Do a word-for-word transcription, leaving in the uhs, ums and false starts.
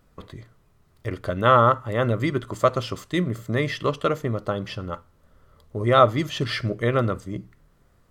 אותי. אלקנה היה נביא בתקופת השופטים לפני שלושת אלפים ומאתיים שנה. הוא היה אביו של שמואל הנביא,